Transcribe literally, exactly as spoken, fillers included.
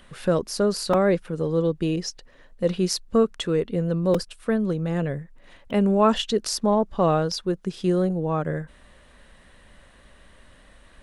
felt so sorry for the little beast that he spoke to it in the most friendly manner, and washed its small paws with the healing water.